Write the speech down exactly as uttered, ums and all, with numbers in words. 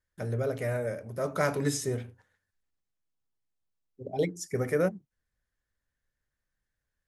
خلي بالك يعني، متوقع هتقول السر. أليكس كده كده.